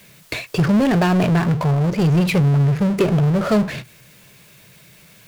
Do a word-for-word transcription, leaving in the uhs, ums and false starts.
Thì không biết là ba mẹ bạn có thể di chuyển bằng cái phương tiện đó được không?